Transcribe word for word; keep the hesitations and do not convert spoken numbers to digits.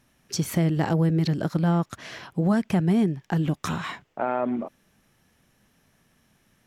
امتثال لأوامر الإغلاق وكمان اللقاح.